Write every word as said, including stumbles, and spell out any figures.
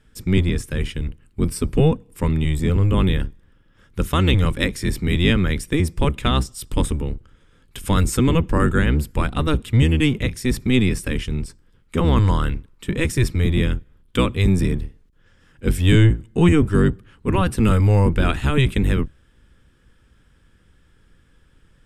media station, with support from New Zealand On Air. The funding of Access Media makes these podcasts possible. To find similar programs by other community access media stations, go online to access media dot n z. If you or your group would like to know more about how you can have a